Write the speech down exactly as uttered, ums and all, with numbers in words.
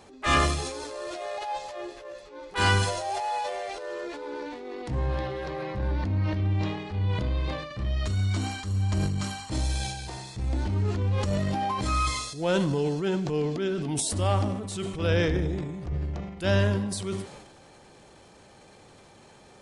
When marimba rhythm starts to play, dance with